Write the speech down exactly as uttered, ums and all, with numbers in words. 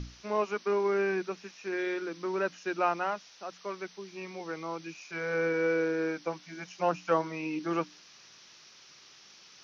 może był dosyć był lepszy dla nas, aczkolwiek później mówię, no gdzieś tą fizycznością i dużo